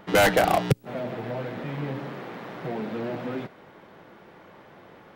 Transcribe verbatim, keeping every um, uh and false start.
Back out.